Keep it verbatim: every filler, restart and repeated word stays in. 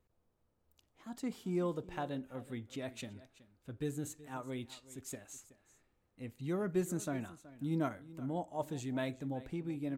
How to heal the pattern of rejection for business outreach success. If you're a business owner, you know the more offers you make, the more people you're going